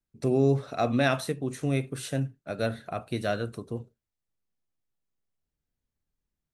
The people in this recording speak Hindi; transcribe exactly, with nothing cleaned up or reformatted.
तो अब मैं आपसे पूछूं एक क्वेश्चन, अगर आपकी इजाजत हो तो।